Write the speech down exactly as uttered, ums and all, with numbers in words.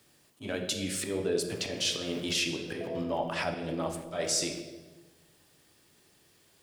you know, do you feel there's potentially an issue with people not having enough basic